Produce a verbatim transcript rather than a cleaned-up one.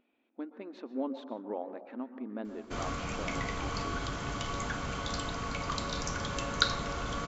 When things have once gone wrong, they cannot be mended without shame.